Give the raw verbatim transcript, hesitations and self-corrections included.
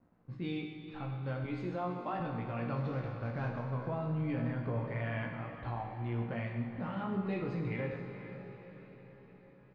啲衡量與先生，擺喺未來當中咧，同大家講講關於啊呢一個嘅誒糖尿病。啱呢個星期咧就